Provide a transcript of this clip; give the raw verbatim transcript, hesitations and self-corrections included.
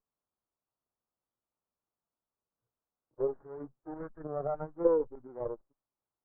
Porque hoy tuve, tenía ganas de, de llegar